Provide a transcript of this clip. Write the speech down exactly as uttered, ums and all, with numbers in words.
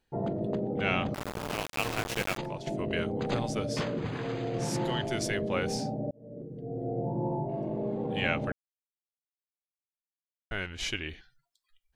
No, I don't actually have claustrophobia. What the hell is this? This is going to the same place. Yeah, pretty kind of shitty.